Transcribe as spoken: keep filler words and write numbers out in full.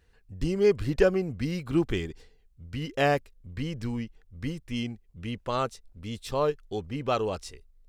ডিমে vitamin B গ্রুপের B এক, বি দুই, বি তিন, বি পাঁচ, বি ছয় ও বি বারো আছে